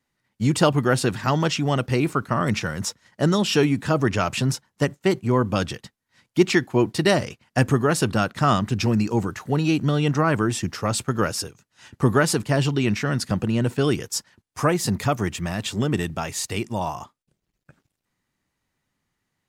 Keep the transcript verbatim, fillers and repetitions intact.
You tell Progressive how much you want to pay for car insurance, and they'll show you coverage options that fit your budget. Get your quote today at Progressive dot com to join the over twenty-eight million drivers who trust Progressive. Progressive Casualty Insurance Company and Affiliates. Price and coverage match limited by state law.